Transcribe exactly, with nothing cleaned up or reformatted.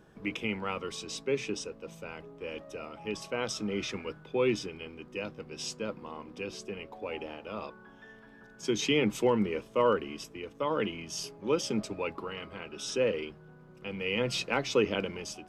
became rather suspicious at the fact that uh, his fascination with poison and the death of his stepmom just didn't quite add up. So she informed the authorities. The authorities listened to what Graham had to say, and they actually had him institute